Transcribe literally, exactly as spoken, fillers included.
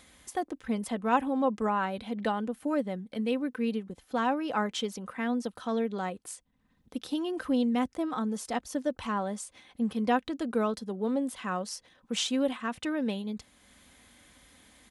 that the prince had brought home a bride had gone before them, and they were greeted with flowery arches and crowns of colored lights. The king and queen met them on the steps of the palace and conducted the girl to the woman's house, where she would have to remain until